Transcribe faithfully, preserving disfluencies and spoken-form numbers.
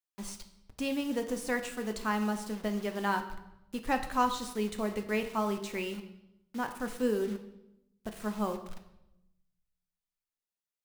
Deeming that the search for the time must have been given up, he crept cautiously toward the great holly tree, not for food, but for hope.